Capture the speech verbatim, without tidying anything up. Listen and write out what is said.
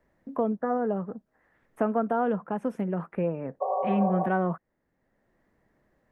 Contados los, son contados los casos en los que he encontrado